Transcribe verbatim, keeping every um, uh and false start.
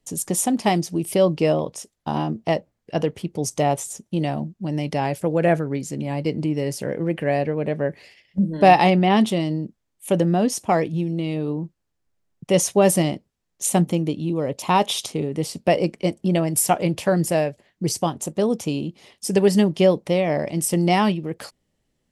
because sometimes we feel guilt um, at other people's deaths, you know, when they die for whatever reason, you know, I didn't do this, or regret or whatever. Mm-hmm. But I imagine for the most part, you knew this wasn't something that you were attached to this, but it, it, you know, in, in terms of responsibility, so there was no guilt there. And so now you were